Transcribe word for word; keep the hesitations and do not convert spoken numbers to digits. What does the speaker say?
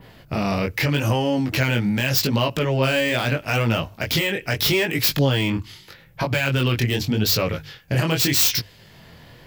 uh, coming home kind of messed him up in a way. I don't, I don't know. I can't I can't explain how bad they looked against Minnesota and how much they str-